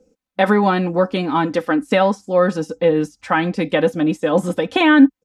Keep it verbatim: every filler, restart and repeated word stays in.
everyone working on different sales floors is, is trying to get as many sales as they can.